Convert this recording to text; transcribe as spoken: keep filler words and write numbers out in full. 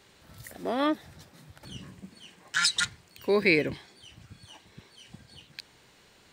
Tá bom? Correram.